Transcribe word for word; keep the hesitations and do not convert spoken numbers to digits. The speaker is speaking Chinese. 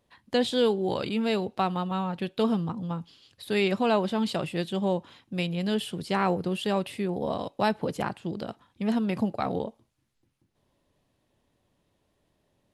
但是我因为我爸爸妈妈就都很忙嘛，所以后来我上小学之后，每年的暑假我都是要去我外婆家住的，因为他们没空管我。